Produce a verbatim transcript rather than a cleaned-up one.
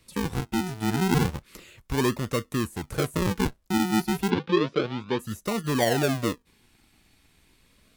rapide de l'univers. Pour les contacter, c'est très simple. Il vous suffit d'appeler le service d'assistance de la L L D.